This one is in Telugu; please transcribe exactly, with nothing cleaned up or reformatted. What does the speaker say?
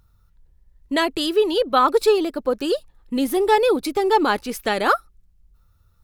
నా టీవీని బాగుచెయ్యలేకపోతే నిజంగానే ఉచితంగా మార్చిస్తారా?